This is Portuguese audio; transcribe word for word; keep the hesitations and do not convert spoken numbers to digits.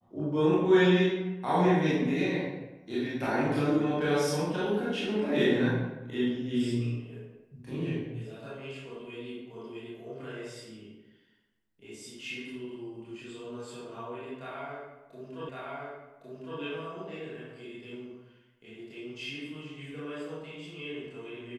O banco, ele, ao revender, ele tá entrando com uma operação que é lucrativa para ele, né? Ele. Sim, e- Entendi. exatamente. Quando ele, quando ele compra esse, esse título do, do Tesouro Nacional, ele tá com um, pro- tá com um problema na mão dele, né? Porque ele tem um, ele tem um título de dívida, mas não tem dinheiro. Então ele meio